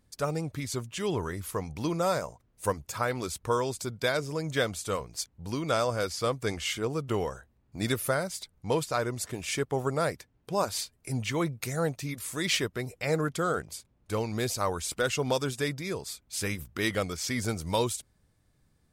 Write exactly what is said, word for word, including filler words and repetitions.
Stunning piece of jewelry from Blue Nile. From timeless pearls to dazzling gemstones, Blue Nile has something she'll adore. Need it fast? Most items can ship overnight. Plus, enjoy guaranteed free shipping and returns. Don't miss our special Mother's Day deals. Save big on the season's most